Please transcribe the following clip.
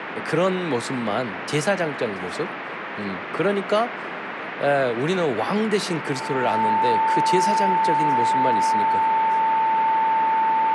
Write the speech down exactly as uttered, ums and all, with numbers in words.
그런 모습만 제사장적 모습. 음, 그러니까 에, 우리는 왕 대신 그리스도를 아는데 그 제사장적인 모습만 있으니까